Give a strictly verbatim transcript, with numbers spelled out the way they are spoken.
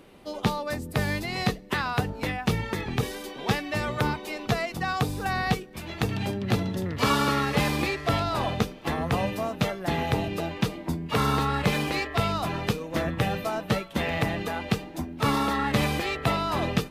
Always turn it out, yeah. When they're rocking, they don't play. Party people all over the land. Party people do whatever they can. Party people